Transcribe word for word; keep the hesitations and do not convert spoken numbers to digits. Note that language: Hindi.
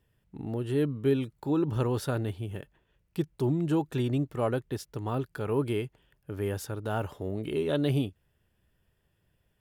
मुझे बिलकुल भरोसा नहीं है कि तुम जो क्लीनिंग प्रोडक्ट इस्तेमाल करोगे वे असरदार होंगे या नहीं।